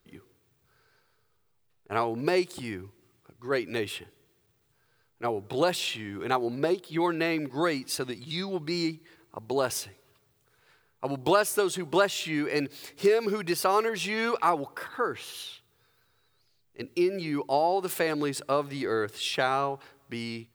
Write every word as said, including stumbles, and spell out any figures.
you. And I will make you a great nation. And I will bless you, and I will make your name great so that you will be a blessing. I will bless those who bless you, and him who dishonors you, I will curse. And in you all the families of the earth shall be